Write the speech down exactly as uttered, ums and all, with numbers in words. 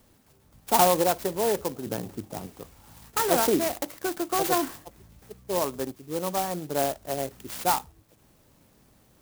Ciao, grazie a voi e complimenti intanto. Allora, eh sì, che, che cosa... Il ventidue novembre eh, si sta